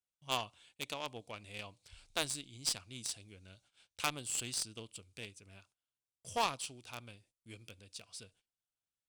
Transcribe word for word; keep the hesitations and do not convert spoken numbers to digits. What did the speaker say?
啊，哎，跟我没关系哦。但是影响力成员呢，他们随时都准备怎么样跨出他们原本的角色。